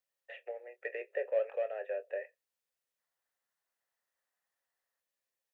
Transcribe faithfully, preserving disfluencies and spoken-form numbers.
Moment पे देखते हैं कौन कौन आ जाता है।